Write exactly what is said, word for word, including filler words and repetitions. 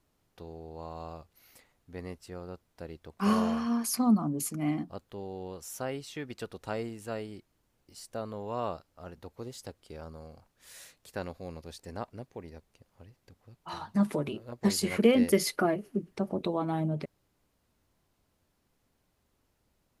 とはベネチアだったりとか、ああ、そうなんですね。あと最終日ちょっと滞在したのはあれどこでしたっけ、あの北の方の都市でなナポリだっけ、あれどこだっけな、あ、ナポリ。ナポリじ私、フレンゃなくて、ツェしか行ったことがないので。